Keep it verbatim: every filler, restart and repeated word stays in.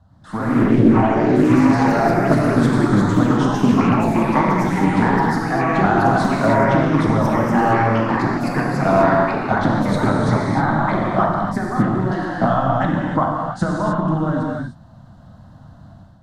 So welcome to